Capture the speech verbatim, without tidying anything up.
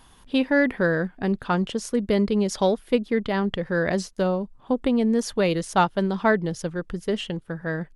He heard her, unconsciously bending his whole figure down to her as though hoping in this way to soften the hardness of her position for her.